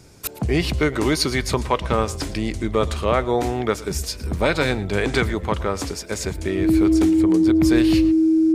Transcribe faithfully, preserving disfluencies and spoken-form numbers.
Ich begrüße Sie zum Podcast Die Übertragung. Das ist weiterhin der Interview-Podcast des S F B vierzehnhundertfünfundsiebzig.